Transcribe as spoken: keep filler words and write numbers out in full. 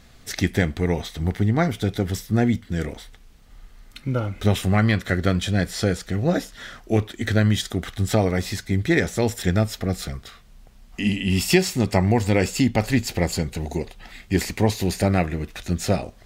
темпы роста, мы понимаем, что это восстановительный рост. Да. Потому что в момент, когда начинается советская власть, от экономического потенциала Российской империи осталось тринадцать процентов. И, естественно, там можно расти и по тридцать процентов в год, если просто восстанавливать потенциал.